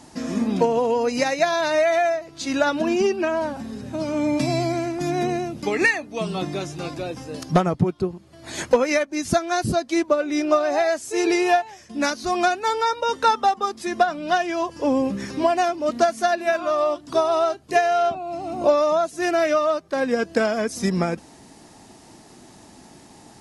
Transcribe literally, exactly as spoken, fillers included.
Oh ya ya eh chilamwina. Pole bwanga gas na gas. Bana poto. Oye bisanga soki bolingo esilie nazonga nanga mboka baboti bangayo mwana motasali lokote o sina yo taliata simat